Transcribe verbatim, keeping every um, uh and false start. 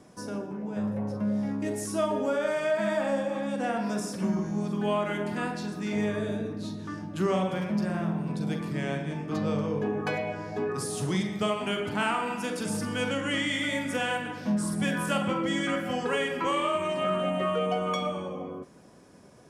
So wet, it's so wet, and the smooth water catches the edge, dropping down to the canyon below. The sweet thunder pounds it to smithereens and spits up a beautiful rainbow.